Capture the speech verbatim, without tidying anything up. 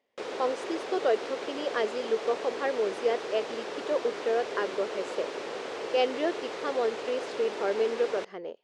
সংশ্লিষ্ট তথ্যখিনি আজি লোকসভাৰ মজিয়াত এক লিখিত উত্তৰত আগবঢ়াইছে কেন্দ্ৰীয় তীখা মন্ত্ৰী শ্ৰী ধৰ্মেন্দ্ৰ প্ৰধানে।